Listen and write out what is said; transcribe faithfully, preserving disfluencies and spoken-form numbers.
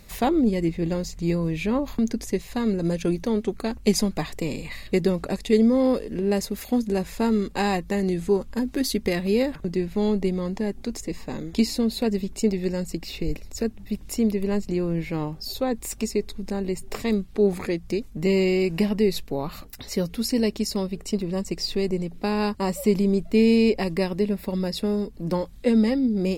femmes, il y a des violences liées au genre. Toutes ces femmes, la majorité en tout cas, elles sont par terre. Et donc actuellement, la souffrance de la femme a atteint un niveau un peu supérieur. Nous devons demander à toutes ces femmes qui sont soit victimes de violences sexuelles, soit victimes de violences liées au genre, soit qui se trouvent dans l'extrême pauvreté, de garder espoir. Surtout celles-là qui sont victimes de violences sexuelles, de ne pas à se limiter à garder l'information dans eux-mêmes, mais